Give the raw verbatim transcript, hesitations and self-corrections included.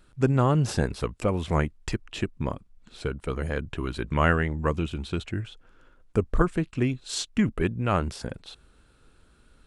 "The nonsense of fellows like Tip Chipmunk," said Featherhead to his admiring brothers and sisters. "The perfectly stupid nonsense."